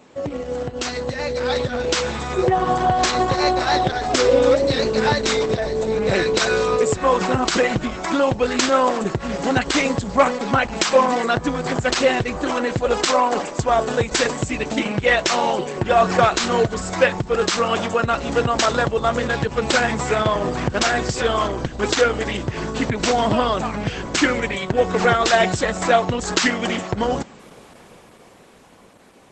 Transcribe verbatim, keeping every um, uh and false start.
It's Mozart, baby, globally known. When I came to rock the microphone, I do it cause I can, they doing it for the throne. Suave latex, see the king get on. Y'all got no respect for the throne. You are not even on my level, I'm in a different time zone. And I ain't shown maturity, keep it one hundred. Purity, walk around like chest out, no security. Mo